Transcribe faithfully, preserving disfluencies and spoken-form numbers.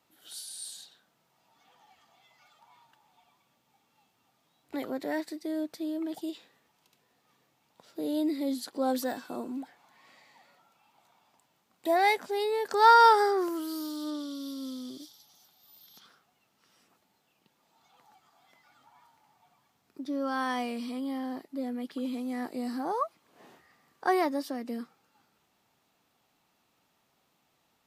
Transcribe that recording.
Wait, what do I have to do to you, Mickey? Clean his gloves at home. Did I clean your gloves? Do I hang out? Did I make you hang out your home? Oh yeah, that's what I do.